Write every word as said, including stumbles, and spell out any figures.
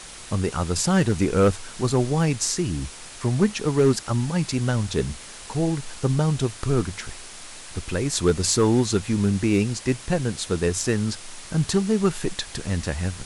On the other side of the earth was a wide sea, from which arose a mighty mountain, called the Mount of Purgatory, the place where the souls of human beings did penance for their sins until they were fit to enter heaven.